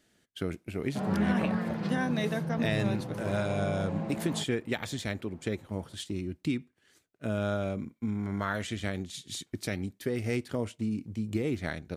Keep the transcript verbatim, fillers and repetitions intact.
Zo, zo is het niet. Ja, ja. ja, nee, daar kan ik en, wel iets bij uh, ik vind ze, ja, ze zijn tot op zekere hoogte stereotyp. Uh, maar ze zijn, het zijn niet twee hetero's die, die gay zijn.